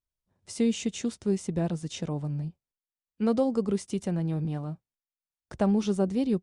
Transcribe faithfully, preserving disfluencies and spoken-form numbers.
Все еще чувствую себя разочарованной. Но долго грустить она не умела. К тому же за дверью